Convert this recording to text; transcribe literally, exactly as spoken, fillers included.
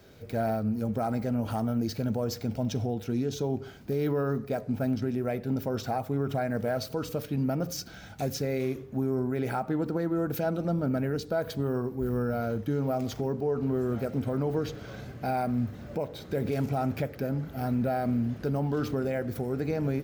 Um, you know, Brannigan, O'Hanlon, these kind of boys that can punch a hole through you. So they were getting things really right in the first half. We were trying our best. First fifteen minutes, I'd say we were really happy with the way we were defending them in many respects. We were we were uh, doing well on the scoreboard and we were getting turnovers. Um, but their game plan kicked in and um, the numbers were there before the game. We